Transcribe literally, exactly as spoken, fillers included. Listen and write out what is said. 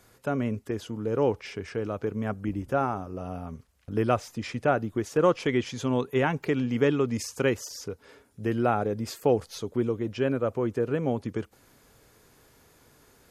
sulle rocce, cioè la permeabilità, la, l'elasticità di queste rocce che ci sono, e anche il livello di stress dell'area, di sforzo, quello che genera poi i terremoti. Per